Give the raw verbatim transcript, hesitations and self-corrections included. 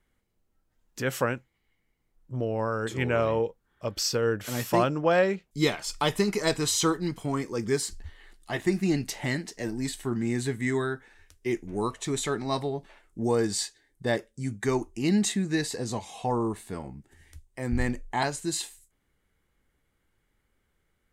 different, more, totally. you know, absurd, and fun think, way. Yes. I think at a certain point, like this, I think the intent, at least for me as a viewer, it worked to a certain level, was that you go into this as a horror film, and then as this